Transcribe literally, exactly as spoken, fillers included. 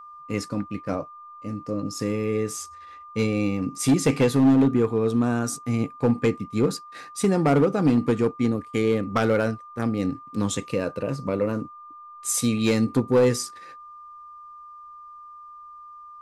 es complicado. Entonces, eh, sí, sé que es uno de los videojuegos más eh, competitivos. Sin embargo, también pues yo opino que Valorant también no se queda atrás. Valorant, si bien tú puedes